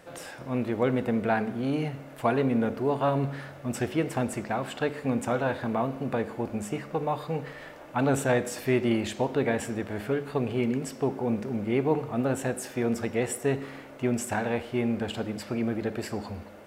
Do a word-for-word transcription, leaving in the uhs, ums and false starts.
Und wir wollen mit dem Plan I, vor allem im Naturraum, unsere vierundzwanzig Laufstrecken und zahlreiche Mountainbike-Routen sichtbar machen. Einerseits für die sportbegeisterte Bevölkerung hier in Innsbruck und Umgebung, andererseits für unsere Gäste, die uns zahlreich hier in der Stadt Innsbruck immer wieder besuchen.